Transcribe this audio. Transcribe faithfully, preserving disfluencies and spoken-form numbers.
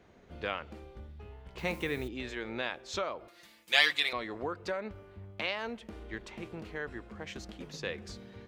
Done. Can't get any easier than that. So, now you're getting all your work done, and you're taking care of your precious keepsakes.